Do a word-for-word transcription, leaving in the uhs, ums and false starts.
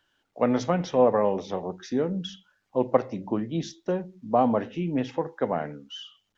Quan es van celebrar les eleccions, el partit gotllista va emergir més fort que abans.